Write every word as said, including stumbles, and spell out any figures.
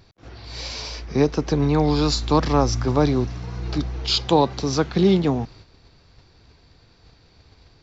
Это ты мне уже сто раз говорил. Ты что-то заклинил.